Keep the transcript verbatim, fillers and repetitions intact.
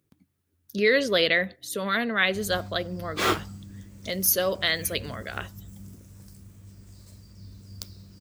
Years later, Soren rises up like Morgoth, and so ends like Morgoth.